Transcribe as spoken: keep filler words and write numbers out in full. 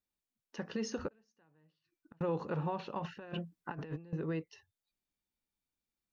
Tacluswch yr ystafell a rhowch yr holl offer a defnyddiwyd.